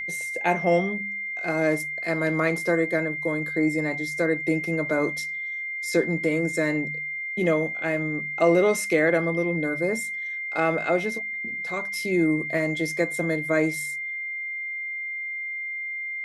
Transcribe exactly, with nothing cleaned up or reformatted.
just at home, uh, and my mind started kind of going crazy, and I just started thinking about certain things. And, you know, I'm a little scared, I'm a little nervous. Um, I was just wanting to talk to you and just get some advice.